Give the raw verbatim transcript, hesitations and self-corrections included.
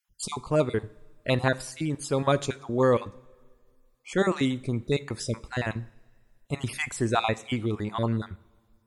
so clever, and have seen so much of the world. Surely you can think of some plan." And he fixed his eyes eagerly on them.